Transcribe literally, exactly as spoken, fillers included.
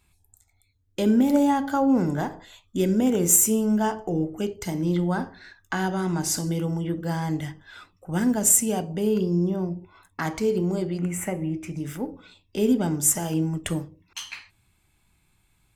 Emmere y'akawunga y'emmere esinga okwettanirwa ab'amasomero mu Uganda kubanga si ya bbeeyi nnyo ate erimu ebiriisa biyitirivu eri bamusaayi muto.